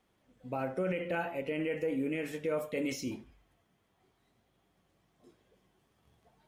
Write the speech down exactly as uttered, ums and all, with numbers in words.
Bartoletta attended the University of Tennessee.